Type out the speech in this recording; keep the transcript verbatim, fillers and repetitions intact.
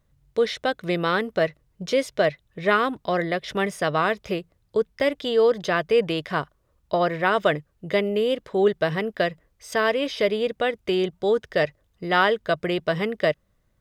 पुष्पक विमान पर, जिस पर, राम और लक्ष्मण सवार थे, उत्तर की ओर जाते देखा, और रावण, गन्नेर फूल पहनकर, सारे शरीर पर तेल पोतकर, लाल कपड़े पहनकर